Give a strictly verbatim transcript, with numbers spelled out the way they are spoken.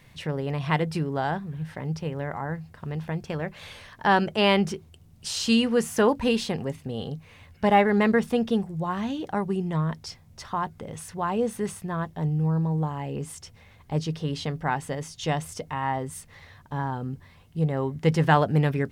Truly, and I had a doula, my friend Taylor, our common friend Taylor, um, and she was so patient with me. But I remember thinking, why are we not taught this? Why is this not a normalized education process, just as, um, you know, the development of your